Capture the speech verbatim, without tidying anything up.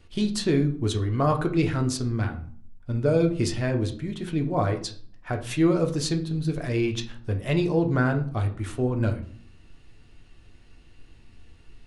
He too was a remarkably handsome man, and though his hair was beautifully white, had fewer of the symptoms of age than any old man I had before known.